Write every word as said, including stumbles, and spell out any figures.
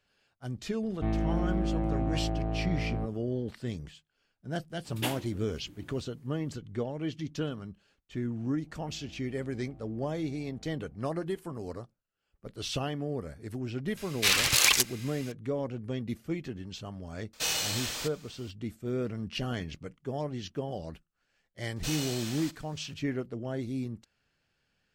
until the times of the restitution of all things. And that, that's a mighty verse, because it means that God is determined to reconstitute everything the way he intended. Not a different order, but the same order. If it was a different order, it would mean that God had been defeated in some way and his purposes deferred and changed. But God is God, and he will reconstitute it the way he intended.